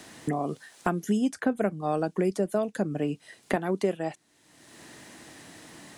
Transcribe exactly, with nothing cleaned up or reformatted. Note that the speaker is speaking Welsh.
am fyd cyfryngol a gwleidyddol Cymru gan awduriaeth